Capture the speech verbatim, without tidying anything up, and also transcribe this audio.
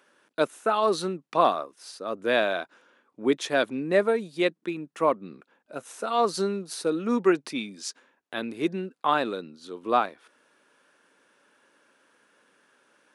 A thousand paths are there which have never yet been trodden, a thousand salubrities and hidden islands of life.